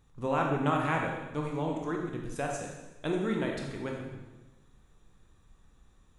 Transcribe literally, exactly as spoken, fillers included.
The lad would not have it, though he longed greatly to possess it, and the Green Knight took it with him.